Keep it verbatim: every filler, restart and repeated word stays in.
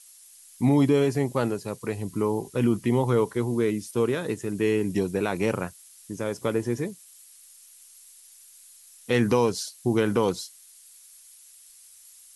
Muy de vez en cuando, o sea, por ejemplo, el último juego que jugué de historia es el del Dios de la Guerra. ¿Sí sabes cuál es ese? El dos jugué el dos.